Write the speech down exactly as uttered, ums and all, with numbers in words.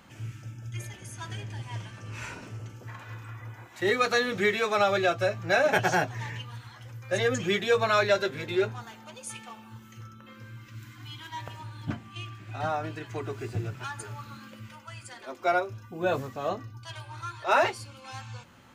त्यसैले सधैँ तयार रहनु। ठीक बा, तनी भिडियो बनावल जाता है ना, तनी अभी वीडियो बनावल जाता है, वीडियो मलाई पनि सिकाउनु। मेरो लागि उहाँहरुले हां हामी तेरी फोटो खिचल जाता है। अब कराओ उहे हो त तर उहाँ सुरुवात